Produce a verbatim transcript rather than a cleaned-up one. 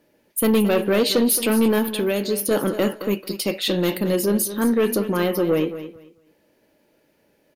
sending vibrations strong enough to register on earthquake detection mechanisms hundreds of miles away.